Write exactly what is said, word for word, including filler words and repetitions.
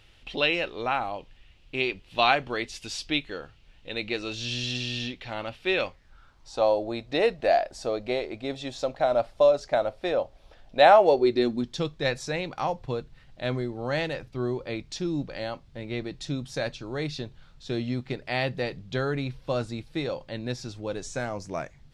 play it loud, it vibrates the speaker and it gives a zzz kind of feel. So we did that. So it, gave, it gives you some kind of fuzz kind of feel. Now what we did, we took that same output and we ran it through a tube amp and gave it tube saturation so you can add that dirty fuzzy feel. And this is what it sounds like.